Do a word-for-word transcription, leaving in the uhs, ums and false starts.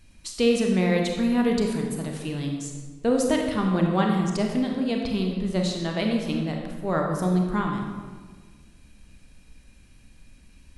Stays of marriage bring out a different set of feelings, those that come when one has definitely obtained possession of anything that before was only promise.